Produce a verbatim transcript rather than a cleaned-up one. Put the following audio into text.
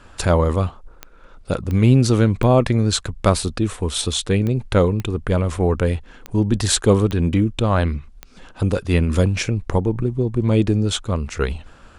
however, that the means of imparting this capacity for sustaining tone to the pianoforte will be discovered in due time, and that the invention probably will be made in this country.